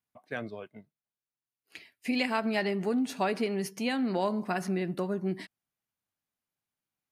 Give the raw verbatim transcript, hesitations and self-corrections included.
abklären sollten. Viele haben ja den Wunsch, heute investieren, morgen quasi mit dem doppelten